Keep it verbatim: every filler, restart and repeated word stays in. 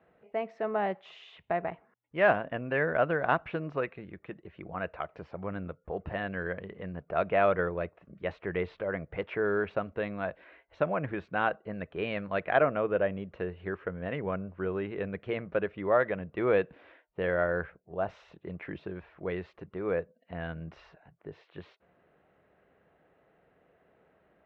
Thanks so much. Bye-bye. Yeah, and there are other options, like you could, if you want to talk to someone in the bullpen or in the dugout or like yesterday's starting pitcher or something, like someone who's not in the game. Like, I don't know that I need to hear from anyone really in the game, but if you are going to do it, there are less intrusive ways to do it, and this just